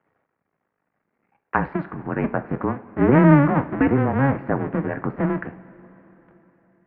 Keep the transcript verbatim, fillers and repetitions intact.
Asisko goraipatzeko lehenengo bere lana ezagutu beharko zenuke.